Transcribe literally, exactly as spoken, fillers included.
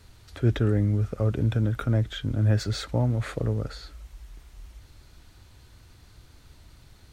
twittering without internet connection and has a swarm of followers.